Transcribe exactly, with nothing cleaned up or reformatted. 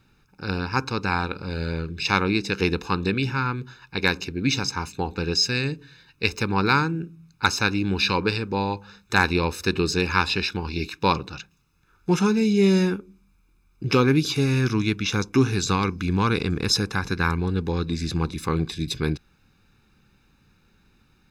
حتی در شرایط غیر پاندمی هم اگر که به بیش از هفت ماه برسه احتمالاً اثری مشابه با دریافت دوز هر شش ماه یک بار داره. مطالعه جالبی که روی بیش از دو هزار بیمار ام اس تحت درمان با دیزیز مودیفاینگ تریتمنت